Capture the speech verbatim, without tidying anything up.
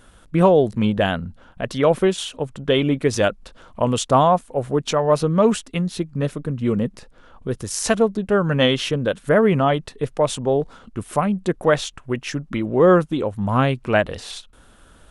Behold me, then, at the office of the Daily Gazette, on the staff of which I was a most insignificant unit, with the settled determination that very night, if possible, to find the quest which should be worthy of my Gladys.